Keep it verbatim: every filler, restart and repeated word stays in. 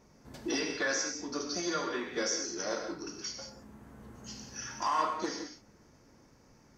एक कैसी कुदरती है और एक कैसी गैर कुदरती। आपके